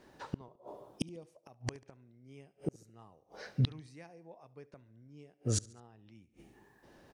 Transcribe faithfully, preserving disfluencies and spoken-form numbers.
Но Иов об этом не знал. Друзья его об этом не знали.